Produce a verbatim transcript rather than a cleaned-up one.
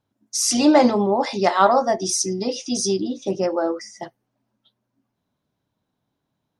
Sliman U Muḥ yeɛreḍ ad isellek Tiziri Tagawawt.